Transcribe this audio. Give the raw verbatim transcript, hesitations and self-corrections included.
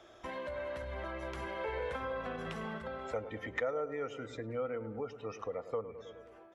Santificad a Dios el Señor en vuestros corazones,